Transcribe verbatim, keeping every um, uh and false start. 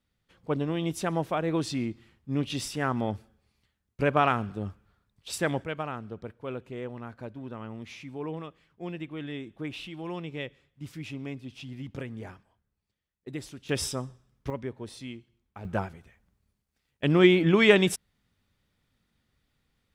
Quando noi iniziamo a fare così, noi ci stiamo preparando, ci stiamo preparando per quello che è una caduta, ma è un scivolone, uno di quelli, quei scivoloni che difficilmente ci riprendiamo. Ed è successo proprio così a Davide. E noi, lui ha iniziato